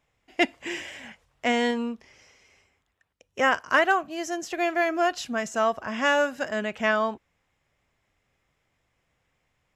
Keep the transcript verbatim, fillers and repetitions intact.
And yeah, I don't use Instagram very much myself. I have an account